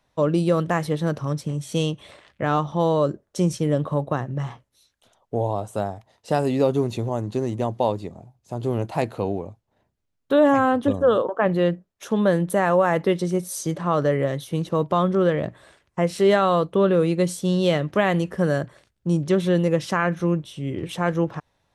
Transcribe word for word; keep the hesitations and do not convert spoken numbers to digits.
利用大学生的同情心，然后进行人口拐卖。哇塞，下次遇到这种情况，你真的一定要报警啊！像这种人太可恶了，太过对啊，就是分了。我感觉出门在外，对这些乞讨的人、寻求帮助的人，还是要多留一个心眼，不然你可能你就是那个杀猪局、杀猪盘。